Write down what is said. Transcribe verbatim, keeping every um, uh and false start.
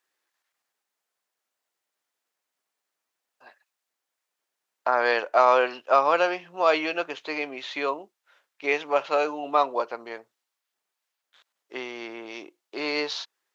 A ver, ahor ahora mismo hay uno que está en emisión, que es basado en un manga también. Y es